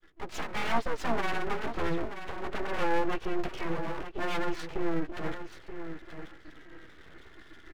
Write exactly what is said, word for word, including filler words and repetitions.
But surveyors and surveyors making the camera, making